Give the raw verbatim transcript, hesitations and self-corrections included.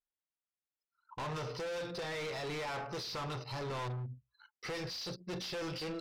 On the third day Eliab the son of Helon, prince of the children